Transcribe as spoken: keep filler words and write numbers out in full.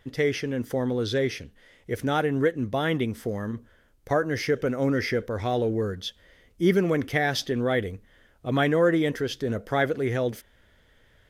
documentation and formalization. If not in written binding form, partnership and ownership are hollow words. Even when cast in writing, a minority interest in a privately held